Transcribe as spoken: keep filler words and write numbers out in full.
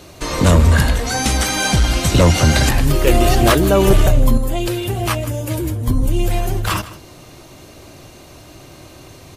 நான் உன்னை லவ் பண்றேன். அன்கண்டிஷனல் லவ் தான்.